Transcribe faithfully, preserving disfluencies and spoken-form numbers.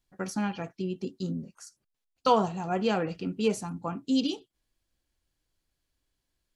Personal Reactivity Index. Todas las variables que empiezan con I R I